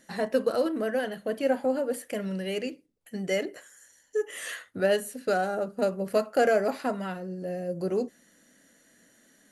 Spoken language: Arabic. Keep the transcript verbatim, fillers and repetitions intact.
هتبقى أول مرّة، أنا اخواتي راحوها بس كانوا من غيري أندال بس ف فبافكّر أروحها مع الجروب.